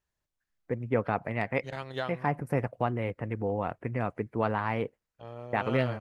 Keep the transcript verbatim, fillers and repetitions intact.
เป็นเกี่ยวกับไอเนี่ยคล้ายยังยังคล้ายๆสุไซสควอดเลยทันนิโบอ่ะเป็นแบบเป็นตัวร้ายเอจากเรื่องอ